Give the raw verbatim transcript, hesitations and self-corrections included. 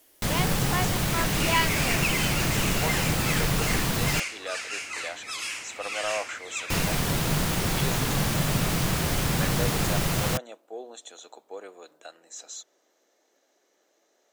Или открыть пляж сформировавшегося дыма. Тогда эти образования полностью закупоривают данный сосуд.